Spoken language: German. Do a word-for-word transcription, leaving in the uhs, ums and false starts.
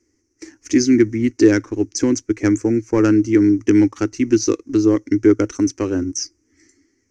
Auf diesem Gebiet der Korruptionsbekämpfung fordern die um Demokratie besorgten Bürger Transparenz.